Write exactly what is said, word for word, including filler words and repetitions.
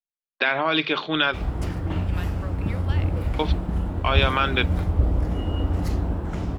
در حالی که خون از گفت آیا من به